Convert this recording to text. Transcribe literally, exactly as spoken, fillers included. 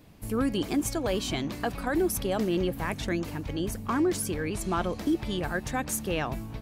Through the installation of Cardinal Scale Manufacturing Company's Armor Series Model E P R truck scale.